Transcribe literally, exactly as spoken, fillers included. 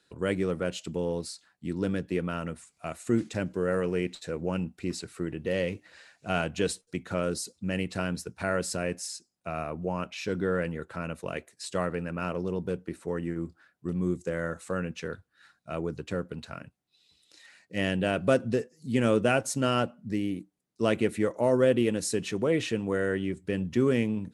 regular vegetables. You limit the amount of uh, fruit temporarily to one piece of fruit a day, uh, just because many times the parasites uh, want sugar, and you're kind of like starving them out a little bit before you remove their furniture uh, with the turpentine. And, uh, but the, you know, that's not the, like if you're already in a situation where you've been doing